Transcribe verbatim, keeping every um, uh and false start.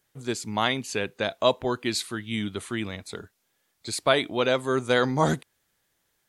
this mindset that Upwork is for you, the freelancer, despite whatever their market.